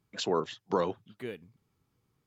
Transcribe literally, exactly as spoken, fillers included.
swerves, bro. Good.